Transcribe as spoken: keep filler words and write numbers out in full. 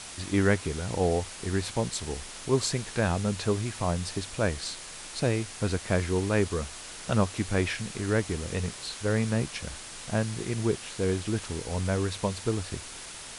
is irregular or irresponsible, will sink down until he finds his place, say as a casual labourer, an occupation irregular in its very nature, and in which there is little or no responsibility.